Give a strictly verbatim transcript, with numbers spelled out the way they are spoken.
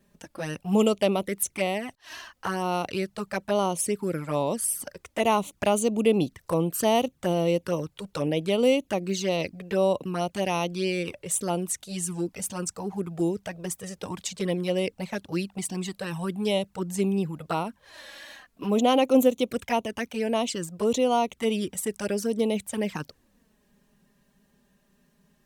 takové monotematické a je to kapela Sigur Rós, která v Praze bude mít koncert, je to tuto neděli, takže kdo máte rádi islandský zvuk, islandskou hudbu, tak byste si to určitě neměli nechat ujít, myslím, že to je hodně podzimní hudba. Možná na koncertě potkáte taky Jonáše Zbořila, který si to rozhodně nechce nechat